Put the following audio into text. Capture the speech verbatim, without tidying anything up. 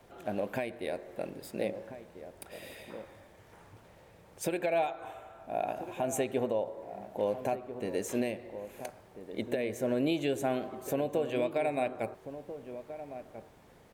あの書いてあったんですね。それから半世紀ほどこう経ってですね、一体そのにじゅうさん、その当時分からなかった